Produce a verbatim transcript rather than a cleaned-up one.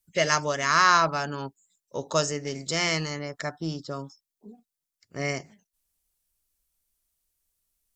che lavoravano o cose del genere, capito? Eh.